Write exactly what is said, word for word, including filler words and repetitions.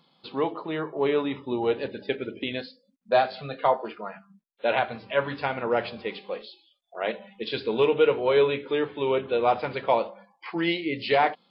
This real clear, oily fluid at the tip of the penis, that's from the Cowper's gland. That happens every time an erection takes place. All right? It's just a little bit of oily, clear fluid. A lot of times they call it pre-ejaculation